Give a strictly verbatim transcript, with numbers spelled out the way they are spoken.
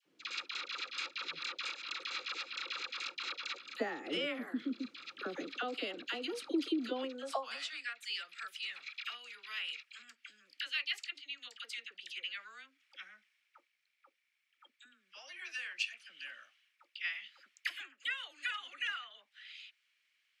There. Perfect. Okay, I guess we'll keep going this oh, way. Oh, make sure you got the uh, perfume. Oh, you're right. Mm-mm. Does I guess continue we'll put you at the beginning of a room? Uh-huh. Mm. While you're there, check the mirror. Okay. No, no, no.